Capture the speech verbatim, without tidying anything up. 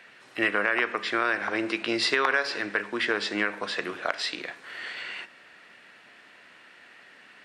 en el horario aproximado de las veinte y quince horas en perjuicio del señor José Luis García.